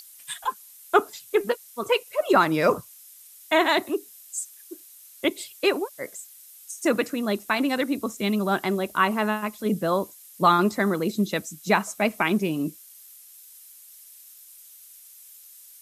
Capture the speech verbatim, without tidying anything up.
if the people take pity on you. And it, it works. So between like finding other people standing alone and like I have actually built long-term relationships just by finding